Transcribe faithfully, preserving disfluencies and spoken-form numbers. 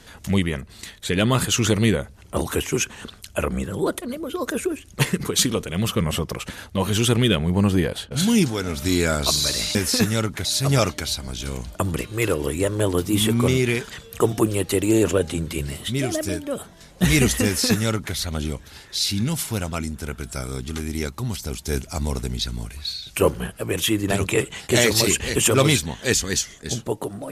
Muy bien. Se llama Jesús Hermida. ¿El Jesús Hermida? ¿Lo tenemos el Jesús? Pues sí, lo tenemos con nosotros. Don Jesús Hermida, muy buenos días. Muy buenos días. Hombre. El señor, señor Casamayor. Hombre, míralo, ya me lo dice con, Mire, con puñetería y retintines. Mire usted, mire usted, señor Casamayor. Si no fuera malinterpretado, yo le diría, ¿cómo está usted, amor de mis amores? Toma, a ver si dirán Pero, que, que eh, somos, sí, eh, somos... Lo mismo, eso, eso. eso. Un poco muy...